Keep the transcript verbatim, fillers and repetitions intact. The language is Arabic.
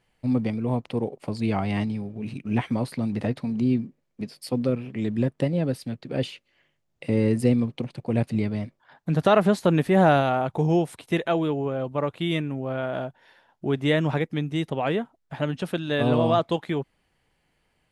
هم بيعملوها بطرق فظيعة يعني، واللحمة أصلا بتاعتهم دي بتتصدر لبلاد تانية، بس ما بتبقاش آه، زي ما بتروح تاكلها في اليابان. انت تعرف يا اسطى ان فيها كهوف كتير قوي وبراكين و... وديان وحاجات من دي طبيعيه، احنا بنشوف ال- اللي هو اه، بقى طوكيو.